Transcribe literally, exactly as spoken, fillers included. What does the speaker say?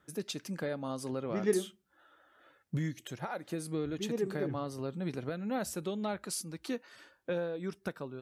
Bizde Çetinkaya mağazaları vardır. Bilirim. Büyüktür. Herkes böyle bilirim, Çetinkaya bilirim. mağazalarını bilir. Ben üniversitede onun arkasındaki e, yurtta kalıyordum.